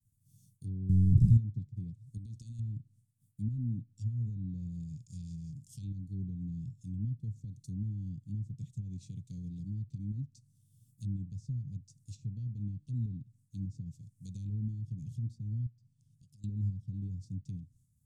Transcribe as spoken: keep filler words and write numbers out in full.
وتعلمت الكثير. وقلت أنا من هذا خلينا نقول إن إني ما توفقت وما ما فتحت هذه الشركة ولا ما كملت، إني بساعد الشباب إني أقلل المسافة، بدل هو ما يأخذ خمس سنوات أقللها أخليها سنتين.